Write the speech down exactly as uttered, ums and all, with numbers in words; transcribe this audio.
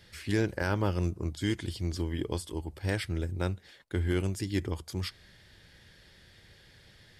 vielen ärmeren und südlichen sowie osteuropäischen Ländern gehören sie jedoch zum